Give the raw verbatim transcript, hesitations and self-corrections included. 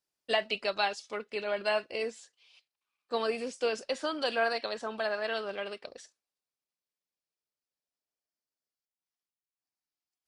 plática paz, porque la verdad es, como dices tú, es, es un dolor de cabeza, un verdadero dolor de cabeza.